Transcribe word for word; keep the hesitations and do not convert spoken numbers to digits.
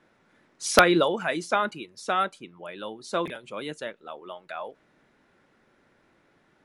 細佬喺沙田沙田圍路收養左一隻流浪狗